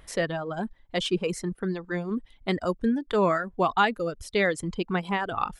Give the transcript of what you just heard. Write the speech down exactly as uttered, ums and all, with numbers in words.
said Ella, as she hastened from the room, and opened the door while I go upstairs and take my hat off.